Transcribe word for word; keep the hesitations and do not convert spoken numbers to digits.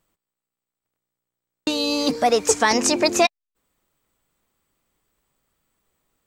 But it's fun to pretend.